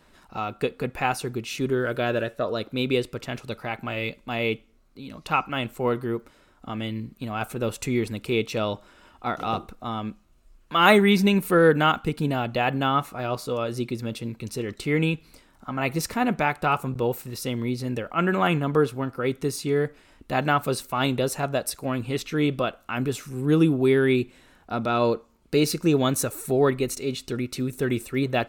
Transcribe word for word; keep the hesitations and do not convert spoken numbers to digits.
Uh, good good passer, good shooter, a guy that I felt like maybe has potential to crack my my you know top nine forward group. Um, and you know after those two years in the K H L are up. Um, my reasoning for not picking uh, Dadonov, I also uh, Zeke has mentioned considered Tierney. Um, and I just kind of backed off on both for the same reason. Their underlying numbers weren't great this year. Dadonov was fine, does have that scoring history, but I'm just really wary about basically once a forward gets to age thirty-two, thirty-three, that